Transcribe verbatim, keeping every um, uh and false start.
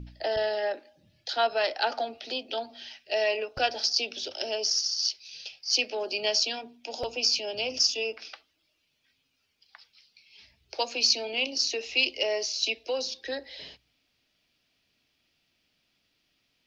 euh, travail accompli dans euh, le cadre sub, euh, subordination professionnelle se, professionnelle se fait, euh, suppose que